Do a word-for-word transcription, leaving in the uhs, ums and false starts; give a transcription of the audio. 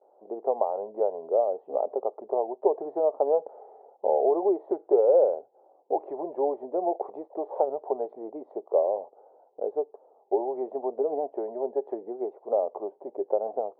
들이 더 많은 게 아닌가 좀 안타깝기도 하고, 또 어떻게 생각하면 어, 오르고 있을 때 뭐 기분 좋으신데 뭐 굳이 또 사연을 보내실 일이 있을까. 그래서 오르고 계신 분들은 그냥 조용히 혼자 즐기고 계시구나, 그럴 수도 있겠다는 생각도